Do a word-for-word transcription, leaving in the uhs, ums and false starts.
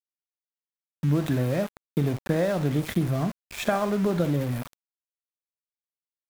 Baudelaire est le père de l'écrivain Charles Baudelaire.